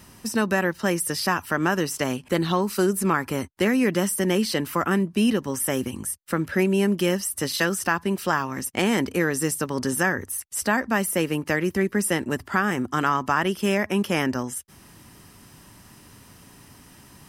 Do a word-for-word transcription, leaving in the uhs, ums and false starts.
There's no better place to shop for Mother's Day than Whole Foods Market. They're your destination for unbeatable savings. From premium gifts to show-stopping flowers and irresistible desserts. Start by saving thirty-three percent with Prime on all body care and candles.